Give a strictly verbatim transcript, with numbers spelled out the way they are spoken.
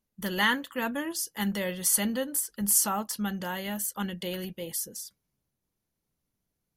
The land-grabbers and their descendants insult Mandayas on a daily basis.